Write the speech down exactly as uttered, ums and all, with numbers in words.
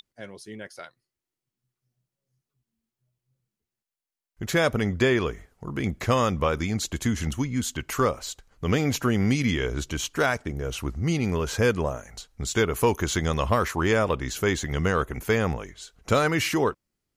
and we'll see you next time. It's happening daily. We're being conned by the institutions we used to trust. The mainstream media is distracting us with meaningless headlines instead of focusing on the harsh realities facing American families. Time is short.